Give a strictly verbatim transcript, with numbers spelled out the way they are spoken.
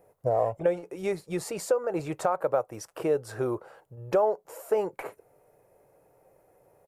No. You know, you, you you see so many, you talk about these kids who don't think